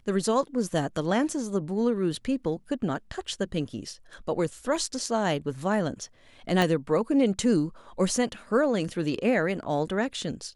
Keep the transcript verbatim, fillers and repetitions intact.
The result was that the lances of the Boolooroo's people could not touch the Pinkies, but were thrust aside with violence, and either broken in two or sent hurling through the air in all directions.